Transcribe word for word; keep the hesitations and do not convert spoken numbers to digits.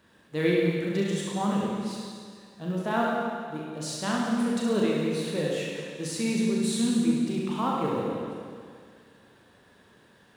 They're eaten in prodigious quantities, and without the astounding fertility of these fish, the seas would soon be depopulated.